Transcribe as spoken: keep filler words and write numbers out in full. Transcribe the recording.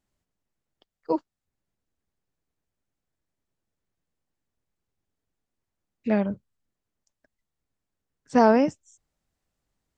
Uf, claro. ¿Sabes?